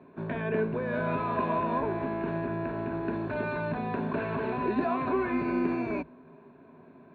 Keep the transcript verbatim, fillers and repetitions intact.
and it will. Your greed